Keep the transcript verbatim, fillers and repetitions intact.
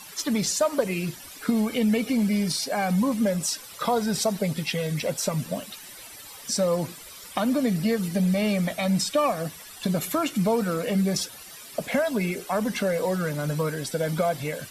to be somebody who, in making these uh, movements, causes something to change at some point. So I'm going to give the name N star to the first voter in this apparently arbitrary ordering on the voters that I've got here.